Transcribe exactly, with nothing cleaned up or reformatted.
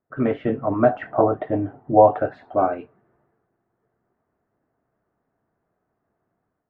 Commission on Metropolitan Water Supply.